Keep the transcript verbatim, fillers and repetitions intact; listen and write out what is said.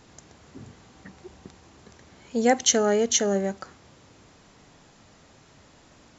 я пчела я человек